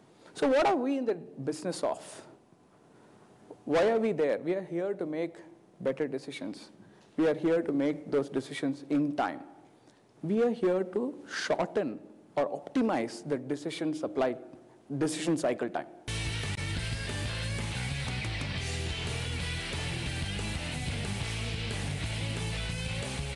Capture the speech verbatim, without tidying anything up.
So what are we in the business of? Why are we there? We are here to make better decisions. We are here to make those decisions in time. We are here to shorten or optimize the decision supply, decision cycle time.